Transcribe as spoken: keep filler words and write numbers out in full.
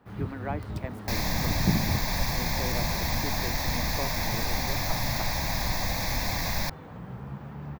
human rights campaign. They say that the